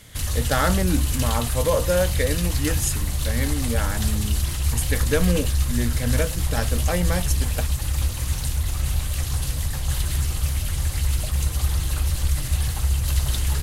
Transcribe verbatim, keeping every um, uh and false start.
اتعامل مع الفضاء ده كأنه بيرسم، فاهم يعني؟ استخدامه للكاميرات بتاعت الاي ماكس بتاع